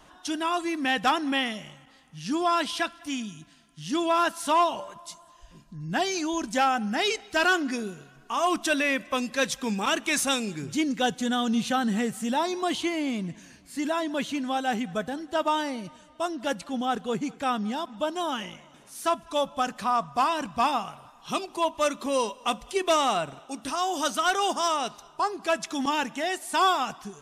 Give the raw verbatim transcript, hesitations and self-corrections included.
चुनावी मैदान में युवा शक्ति, युवा सोच, नई ऊर्जा, नई तरंग। आओ चले पंकज कुमार के संग, जिनका चुनाव निशान है सिलाई मशीन। सिलाई मशीन वाला ही बटन दबाएं, पंकज कुमार को ही कामयाब बनाएं। सबको परखा बार बार, हमको परखो अब की बार। उठाओ हजारों हाथ पंकज कुमार के साथ।